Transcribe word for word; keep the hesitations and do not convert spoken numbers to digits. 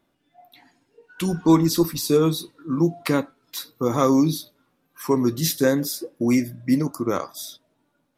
Two police officers look at a house from a distance with binoculars.